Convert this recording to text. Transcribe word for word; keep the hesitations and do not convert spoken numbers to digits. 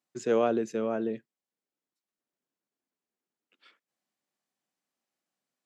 Se vale, se vale.